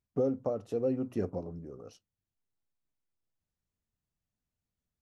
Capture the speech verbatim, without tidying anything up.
Böl, parçala, yut yapalım diyorlar.